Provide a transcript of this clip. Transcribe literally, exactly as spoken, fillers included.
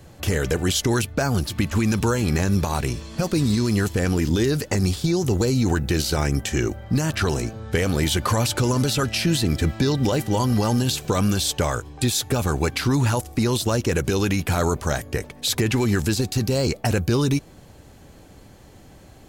Care that restores balance between the brain and body, helping you and your family live and heal the way you were designed to, naturally. Families across Columbus are choosing to build lifelong wellness from the start. Discover what true health feels like at Ability Chiropractic. Schedule your visit today at Ability.